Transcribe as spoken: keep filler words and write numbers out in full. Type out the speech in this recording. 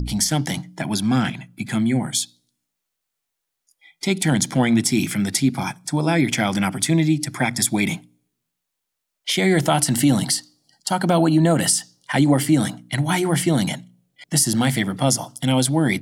making something that was mine become yours. Take turns pouring the tea from the teapot to allow your child an opportunity to practice waiting. Share your thoughts and feelings. Talk about what you notice, how you are feeling, and why you are feeling it. This is my favorite puzzle, and I was worried